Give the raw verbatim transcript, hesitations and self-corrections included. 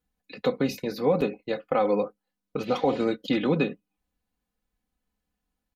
Літописні зводи, як правило, знаходили ті люди,